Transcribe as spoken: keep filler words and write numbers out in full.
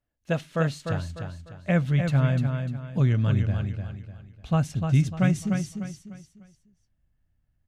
The first, the first time, time, every, every time, time, or your money, or your money back. back. Plus, at these prices, prices